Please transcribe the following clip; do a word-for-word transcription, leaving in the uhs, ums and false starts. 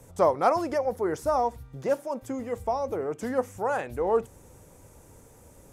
So not only get one for yourself, gift one to your father or to your friend or